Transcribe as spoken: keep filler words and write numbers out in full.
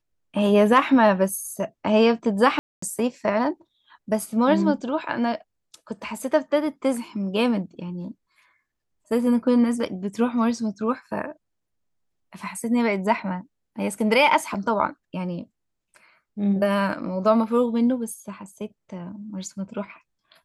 هي زحمة، بس هي بتتزحم في الصيف فعلا. بس مرسى مم. مطروح انا كنت حسيتها ابتدت تزحم جامد يعني. حسيت ان كل الناس بقت بتروح مرسى مطروح ف... فحسيت ان هي بقت زحمة. هي اسكندرية ازحم طبعا يعني، مم. ده موضوع مفروغ منه، بس حسيت مرسى مطروح